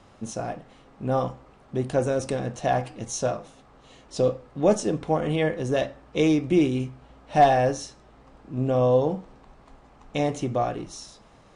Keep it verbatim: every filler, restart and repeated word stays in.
inside. No, because then it's going to attack itself. So what's important here is that A B has no antibodies.